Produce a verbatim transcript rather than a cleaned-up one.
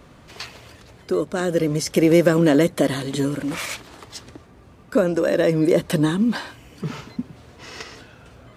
Tuo padre mi scriveva una lettera al giorno quando era in Vietnam.